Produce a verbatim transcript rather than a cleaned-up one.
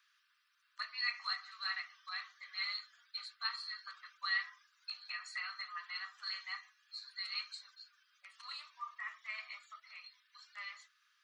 puede coadyuvar a que puedan tener espacios donde puedan ejercer de manera plena sus derechos. Es muy importante eso que ustedes